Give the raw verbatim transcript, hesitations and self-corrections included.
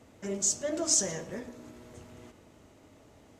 Spindle sander.